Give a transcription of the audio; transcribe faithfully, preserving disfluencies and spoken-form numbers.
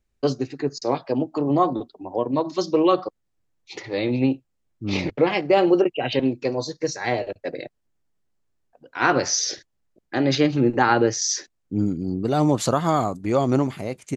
قصدي فكره صلاح كان ممكن رونالدو، طب ما هو رونالدو فاز باللقب. فاهمني؟ امم. راح اداها المدرك عشان كان وصيف كاس عالم. طب يعني عبس. انا شايف ان ده عبس. امم. لا هم بصراحه بيقع منهم حاجات كتير